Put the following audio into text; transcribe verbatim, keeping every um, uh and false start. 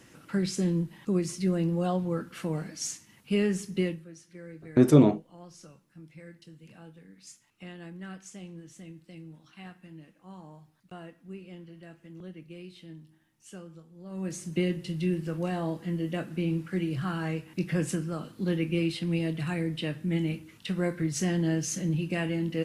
person who was doing well work for us. His bid was very, very low also compared to the others. And I'm not saying the same thing will happen at all, but we ended up in litigation. So the lowest bid to do the well ended up being pretty high because of the litigation. We had to hire Jeff Minnick to represent us, and he got into